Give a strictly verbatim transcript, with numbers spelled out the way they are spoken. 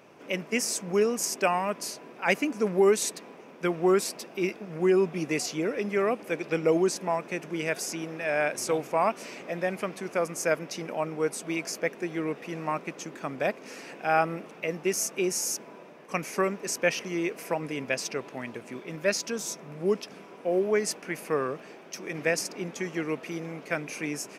And this will start, I think the worst the worst it will be this year in Europe, the, the lowest market we have seen uh, so far. And then from two thousand seventeen onwards, we expect the European market to come back. Um, and this is confirmed especially from the investor point of view. Investors would always prefer to invest into European countries